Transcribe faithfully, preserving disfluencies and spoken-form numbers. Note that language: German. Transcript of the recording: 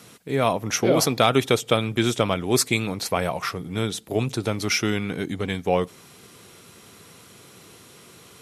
Ja, auf den Schoß ja. und dadurch, dass dann, bis es dann mal losging und es war ja auch schon, ne, es brummte dann so schön äh, über den Wolken.